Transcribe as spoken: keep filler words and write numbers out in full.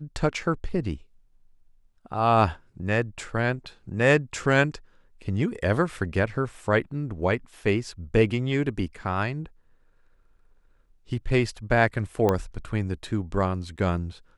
touch her pity. Ah, Ned Trent, Ned Trent, can you ever forget her frightened white face begging you to be kind? He paced back and forth between the two bronze guns,